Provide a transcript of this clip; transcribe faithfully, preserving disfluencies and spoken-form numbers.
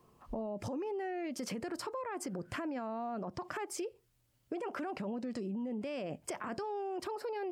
어, 범인을 이제 제대로 처벌하지 못하면 어떡하지? 왜냐면 그런 경우들도 있는데 이제 아동 청소년